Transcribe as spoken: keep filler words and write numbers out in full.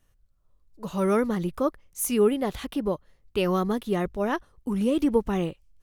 ঘৰৰ মালিকক চিঞৰি নাথাকিব। তেওঁ আমাক ইয়াৰ পৰা উলিয়াই দিব পাৰে।